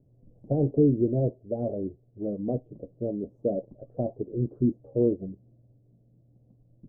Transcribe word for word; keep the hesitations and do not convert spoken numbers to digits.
Sainte-Ynez Valley, where much of the film was set, attracted increased tourism.